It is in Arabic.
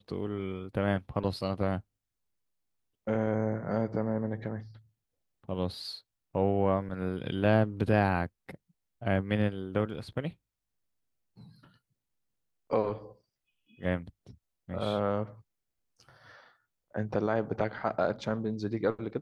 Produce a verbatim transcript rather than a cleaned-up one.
تقول تمام. خلاص انا تمام. آه, آه تمام، أنا كمان. خلاص. هو من اللاعب بتاعك آه، من الدوري الاسباني؟ اه. جامد. ماشي. آه، أنت اللاعب بتاعك حقق تشامبيونز ليج قبل كده؟